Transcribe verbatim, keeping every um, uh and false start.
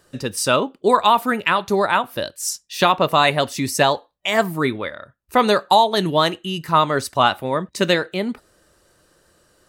scented soap, or offering outdoor outfits. Shopify helps you sell everywhere. From their all-in-one e-commerce platform to their in